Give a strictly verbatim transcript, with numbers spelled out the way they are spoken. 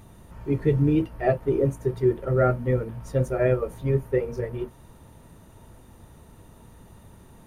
We could meet at the Institute around noon, since I have a few things I need.